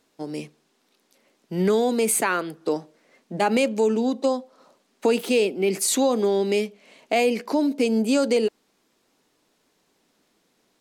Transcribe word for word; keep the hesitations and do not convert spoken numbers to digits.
nome, nome santo, da me voluto, poiché nel suo nome è il compendio della